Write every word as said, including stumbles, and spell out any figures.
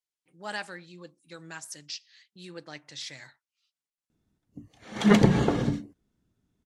whatever you would, your message you would like to share.